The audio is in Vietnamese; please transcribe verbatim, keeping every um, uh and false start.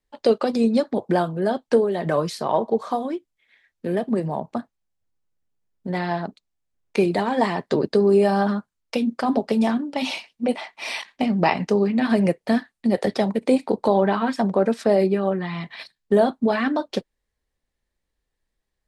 Tôi có duy nhất một lần lớp tôi là đội sổ của khối, từ lớp mười một á. Là kỳ đó là tụi tôi, ơ, cái có một cái nhóm mấy mấy mấy thằng bạn tôi nó hơi nghịch á, nó nghịch ở trong cái tiết của cô đó, xong cô đó phê vô là lớp quá mất trật